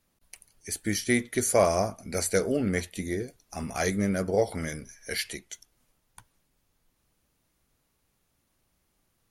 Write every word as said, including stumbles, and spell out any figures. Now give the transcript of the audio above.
Es besteht Gefahr, dass der Ohnmächtige am eigenen Erbrochenen erstickt.